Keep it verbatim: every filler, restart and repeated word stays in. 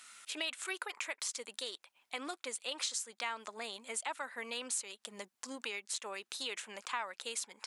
She made frequent trips to the gate and looked as anxiously down the lane as ever her namesake in the Bluebeard story peered from the tower casement.